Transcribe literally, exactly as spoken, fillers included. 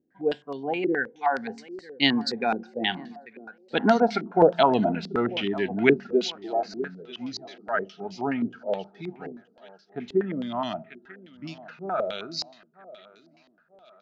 with the later harvest into God's family. But notice a core element associated with this blessing that Jesus Christ will bring to all people. Continuing on, because